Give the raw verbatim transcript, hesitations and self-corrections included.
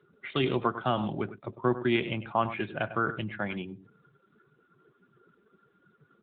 partially overcome with appropriate and conscious effort and training.